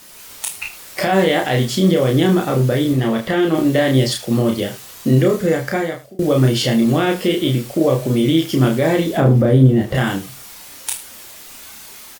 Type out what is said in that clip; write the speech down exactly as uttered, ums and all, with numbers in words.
Kaya alichinja wanyama arobaini na watano ndani ya siku moja. Ndoto ya Kaya kubwa maishani mwake ilikuwa kumiliki magari arobaini na tano.